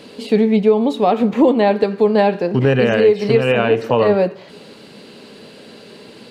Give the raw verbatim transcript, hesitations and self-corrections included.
Bir sürü videomuz var. Bu nerede, bu nerede? Bu nereye ait, şu nereye ait falan. Evet.